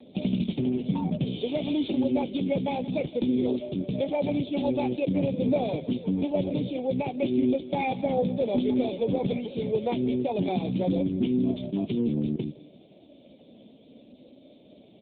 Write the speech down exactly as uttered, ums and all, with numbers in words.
The revolution will not get that mind sex appeal. The revolution will not get rid of the love. The revolution will not make you look five pounds thinner, because the revolution will not be televised, brother.